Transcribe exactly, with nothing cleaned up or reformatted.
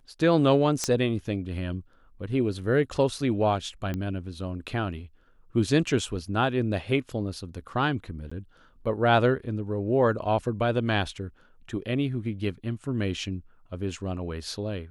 Still no one said anything to him, but he was very closely watched by men of his own county, whose interest was not in the hatefulness of the crime committed, but rather in the reward offered by the master to any who could give information of his runaway slave.